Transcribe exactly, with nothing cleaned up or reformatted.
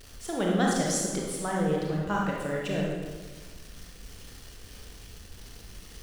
Someone must have slipped it slyly into my pocket for a joke.